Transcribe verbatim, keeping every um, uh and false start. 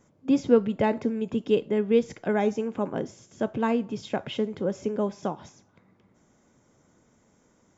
This will be done to mitigate the risk arising from a supply disruption to a single source